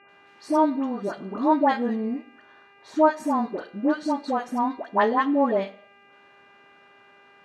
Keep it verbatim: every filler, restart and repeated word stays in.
cent douze Grande Avenue, soixante deux cent soixante à Lamollet.